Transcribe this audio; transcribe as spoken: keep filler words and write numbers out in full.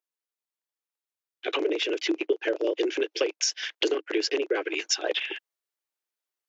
A combination of two equal parallel infinite plates does not produce any gravity inside.